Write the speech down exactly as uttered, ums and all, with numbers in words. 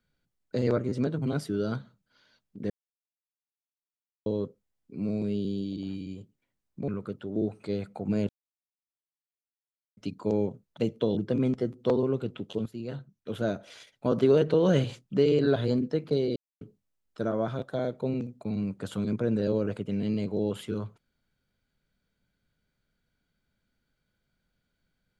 Eh, Barquisimeto es una ciudad muy, bueno, lo que tú busques, comer, tico, de todo, absolutamente todo lo que tú consigas. O sea, cuando te digo de todo, es de la gente que trabaja acá con, con que son emprendedores, que tienen negocios.